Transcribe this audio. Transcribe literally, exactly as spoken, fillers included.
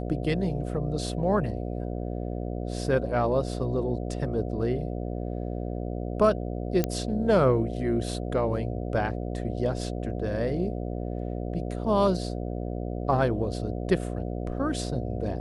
beginning from this morning," said Alice a little timidly. "But it's no use going back to yesterday, because I was a different person then."